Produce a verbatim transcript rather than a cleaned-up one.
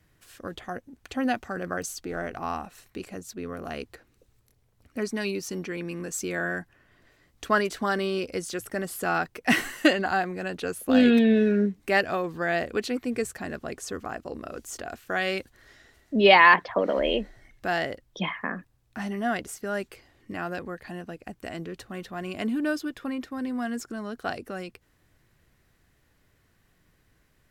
or tar- turn that part of our spirit off because we were like, there's no use in dreaming this year. twenty twenty is just going to suck and I'm going to just like mm. get over it, which I think is kind of like survival mode stuff, right? Yeah, totally. But yeah, I don't know. I just feel like now that we're kind of like at the end of twenty twenty and who knows what twenty twenty-one is going to look like. Like,